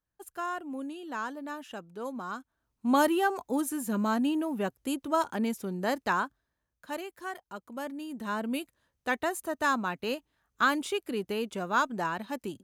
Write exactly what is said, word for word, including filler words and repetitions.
ઇતિહાસકાર મુની લાલના શબ્દોમાં, મરિયમ-ઉઝ-ઝમાનીનું વ્યક્તિત્વ અને સુંદરતા ખરેખર અકબરની ધાર્મિક તટસ્થતા માટે આંશિક રીતે જવાબદાર હતી.